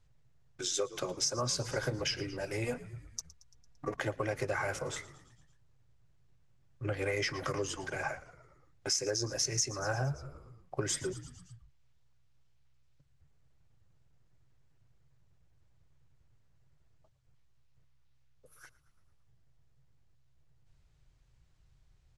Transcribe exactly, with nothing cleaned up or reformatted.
بالظبط اه، بس انا اصلا فراخ المشوي المقليه ممكن اكلها كده حاف اصلا، من غير عيش ومن غير رز من غير أي حاجه، بس لازم اساسي معاها كول سلو.